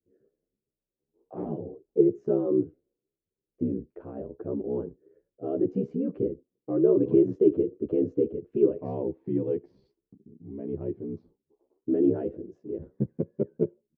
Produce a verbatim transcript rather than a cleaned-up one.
Oh, it's, um, dude, Kyle, come on. Uh, the T C U kid. Or no, the Kansas State kid. The Kansas State kid. Felix. Oh, Felix. Many hyphens. Many hyphens, yeah.